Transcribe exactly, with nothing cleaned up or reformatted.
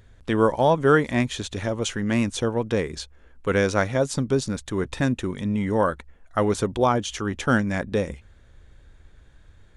They were all very anxious to have us remain several days, but as I had some business to attend to in New York, I was obliged to return that day.